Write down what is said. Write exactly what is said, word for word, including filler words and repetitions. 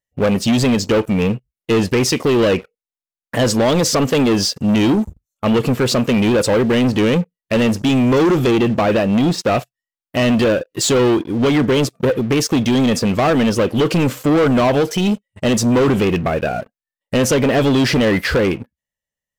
when it's using its dopamine is basically like, as long as something is new, I'm looking for something new, that's all your brain's doing, and then it's being motivated by that new stuff. And uh, so what your brain's basically doing in its environment is like looking for novelty, and it's motivated by that. And it's like an evolutionary trait.